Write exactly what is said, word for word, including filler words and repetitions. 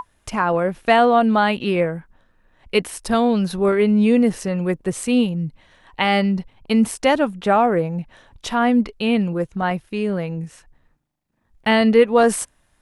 tower fell on my ear. Its tones were in unison with the scene, and, instead of jarring, chimed in with my feelings. And it was